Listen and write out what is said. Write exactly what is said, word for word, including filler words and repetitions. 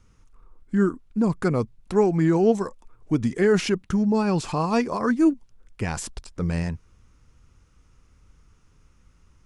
"You're not going to throw me over with the airship two miles high, are you?" gasped the man.